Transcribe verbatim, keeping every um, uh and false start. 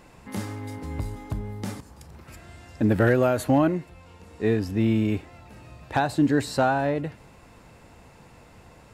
And the very last one is the passenger side